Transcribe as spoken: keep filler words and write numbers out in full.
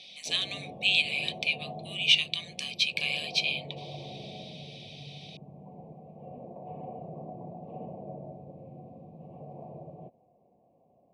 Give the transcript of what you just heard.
Zaana omupiira yateeba goal ishatu omu dakiika ya kyenda.